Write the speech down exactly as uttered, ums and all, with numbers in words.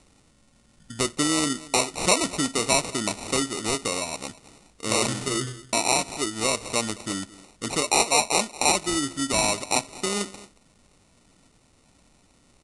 But then, uh, Summertooth is actually my favorite Lizzo album. Um, so I absolutely love Summertooth. And so I, I, I, I agree with you guys. I think